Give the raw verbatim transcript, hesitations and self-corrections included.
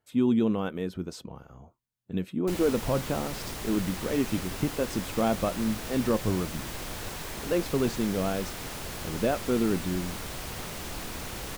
fuel your nightmares with a smile. And if you enjoy the podcast, it would be great if you could hit that subscribe button and drop a review. Thanks for listening, guys. And without further ado,